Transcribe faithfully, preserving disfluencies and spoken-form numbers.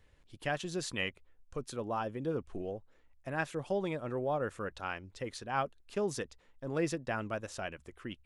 He catches a snake, puts it alive into the pool, and after holding it underwater for a time, takes it out, kills it, and lays it down by the side of the creek.